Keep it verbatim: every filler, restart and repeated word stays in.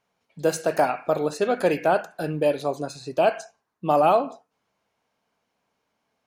Destacà per la seva caritat envers els necessitats, malalts.